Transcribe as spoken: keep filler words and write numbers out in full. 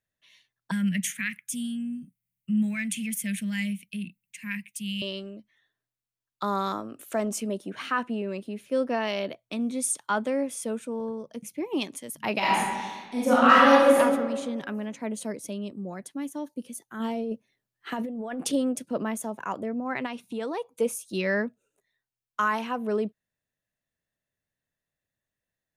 um, attracting more into your social life, attracting um, friends who make you happy, who make you feel good, and just other social experiences, I guess. And so I like this affirmation. I'm gonna try to start saying it more to myself because I have been wanting to put myself out there more. And I feel like this year I have really